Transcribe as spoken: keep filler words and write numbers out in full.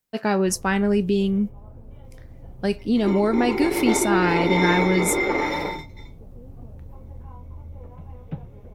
Like I was finally being, like, you know, more of my goofy side, and I was